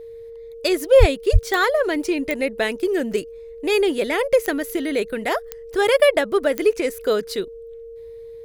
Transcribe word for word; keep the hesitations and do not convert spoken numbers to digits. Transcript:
ఎస్బిఐకి చాలా మంచి internet banking ఉంది. నేను ఎలాంటి సమస్యలు లేకుండా త్వరగా డబ్బు బదిలీ చేసుకోవచ్చు.